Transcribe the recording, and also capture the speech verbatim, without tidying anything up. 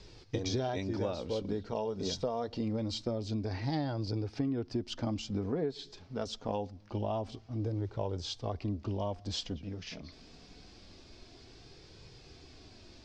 in, exactly, in gloves. That's what they call it, the yeah. stocking. When it starts in the hands and the fingertips comes to the wrist, that's called gloves, and then we call it stocking glove distribution.